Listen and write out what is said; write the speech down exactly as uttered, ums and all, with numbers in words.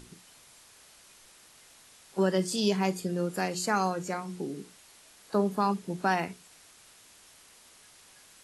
我的记忆还停留在笑傲江湖、东方不败